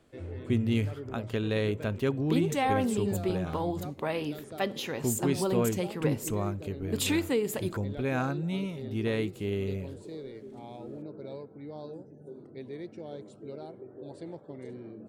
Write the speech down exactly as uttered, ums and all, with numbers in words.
Quindi anche a lei tanti auguri per il suo compleanno. Con questo è tutto anche per i compleanni. Direi che el derecho a explorar, como hacemos con el